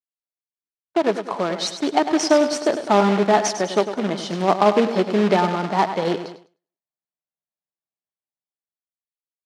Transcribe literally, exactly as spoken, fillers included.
But of course, the episodes that fall under that special permission will all be taken down on that date.